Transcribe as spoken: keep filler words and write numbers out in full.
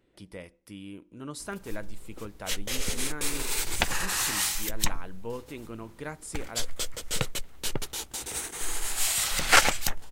architetti, nonostante la difficoltà degli ultimi anni, gli iscritti all'albo tengono, grazie alla